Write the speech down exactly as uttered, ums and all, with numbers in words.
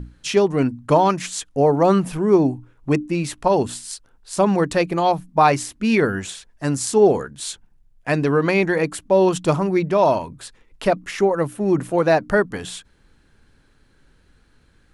children gone or run through with these posts. Some were taken off by spears and swords, and the remainder exposed to hungry dogs, kept short of food for that purpose.